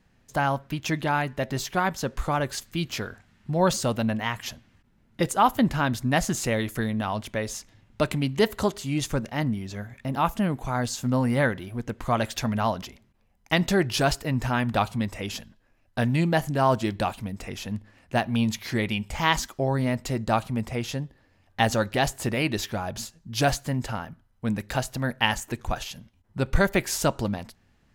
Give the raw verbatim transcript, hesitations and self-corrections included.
style feature guide that describes a product's feature more so than an action. It's oftentimes necessary for your knowledge base, but can be difficult to use for the end user and often requires familiarity with the product's terminology. Enter just-in-time documentation, a new methodology of documentation that means creating task-oriented documentation, as our guest today describes, just in time when the customer asks the question. The perfect supplement